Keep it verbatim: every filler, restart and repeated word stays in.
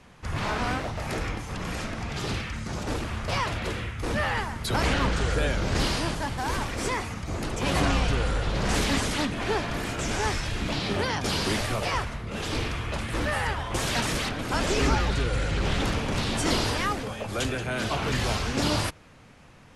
To counter there. Recover. Lend a hand up and down.